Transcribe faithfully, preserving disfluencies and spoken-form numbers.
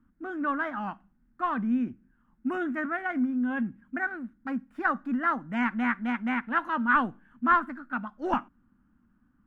มึงโดนไล่ออกก็ดีมึงจะไม่ได้มีเงินไม่ต้องไปเที่ยวกินเหล้าแดกแดกแดกแดกแล้วก็เมาเมาเสร็จก็กลับมาอ้วก